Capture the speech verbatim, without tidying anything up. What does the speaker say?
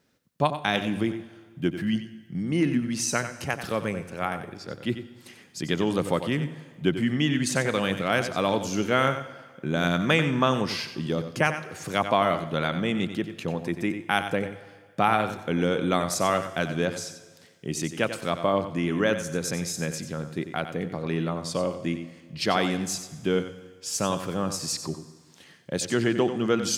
pas arrivé depuis mille huit cent quatre-vingt-treize. OK? C'est quelque chose de fucké. Depuis mille huit cent quatre-vingt-treize, alors durant la même manche, il y a quatre frappeurs de la même équipe qui ont été atteints par le lanceur adverse. Et c'est quatre frappeurs des Reds de Cincinnati qui ont été atteints par les lanceurs des Giants de San Francisco. Est-ce que j'ai d'autres nouvelles du